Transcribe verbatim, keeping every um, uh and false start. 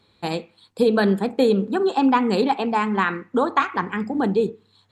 thì mình phải tìm, giống như em đang nghĩ là em đang làm đối tác làm ăn của mình đi,